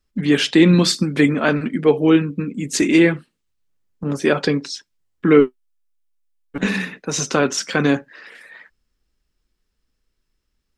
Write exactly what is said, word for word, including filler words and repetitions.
wir stehen mussten wegen einem überholenden I C E. Und man sich auch denkt, blöd, dass es da jetzt keine